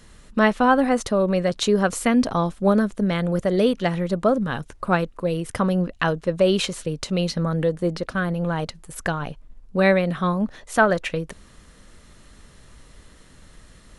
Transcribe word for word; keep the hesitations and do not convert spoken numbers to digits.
"My father has told me that you have sent off one of the men with a late letter to Budmouth," cried Grace, coming out vivaciously to meet him under the declining light of the sky, wherein hung, solitary, the